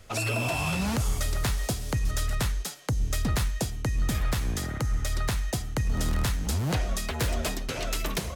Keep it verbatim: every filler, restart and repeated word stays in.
Come on.